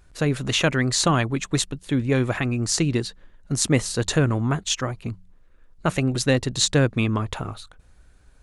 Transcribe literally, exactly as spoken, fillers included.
save for the shuddering sigh which whispered through the overhanging cedars and Smith's eternal match-striking. Nothing was there to disturb me in my task.